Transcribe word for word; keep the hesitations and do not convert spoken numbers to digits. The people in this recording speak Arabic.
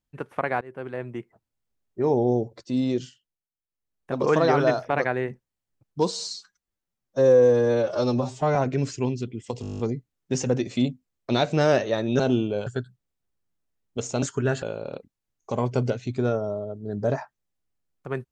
انت بتتفرج عليه طيب الايام دي؟ يوه كتير. انا طب قول بتفرج لي قول لي على ب- بتتفرج عليه. بص. آه انا بتفرج على جيم اوف ثرونز الفتره دي. لسه بادئ فيه. انا عارف ان انا يعني ان انا اللي فاتته. بس انا الناس كلها ش- قررت ابدا فيه كده من امبارح. طب انت